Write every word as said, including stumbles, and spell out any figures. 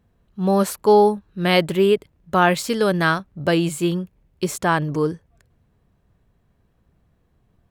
Moscow, Madrid, Barcelona, Beijing, Istanbul.